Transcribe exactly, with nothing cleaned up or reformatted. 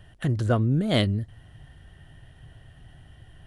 and the men